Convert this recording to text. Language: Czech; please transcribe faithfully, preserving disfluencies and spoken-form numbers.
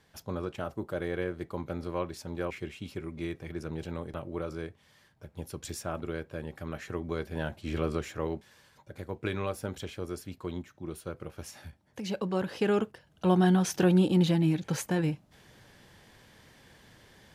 aspoň na začátku kariéry vykompenzoval, když jsem dělal širší chirurgii, tehdy zaměřenou i na úrazy, tak něco přisádrujete, někam našroubujete nějaký železošroub. Tak jako plynule jsem přešel ze svých koníčků do své profese. Takže obor chirurg lomeno strojní inženýr, to jste vy.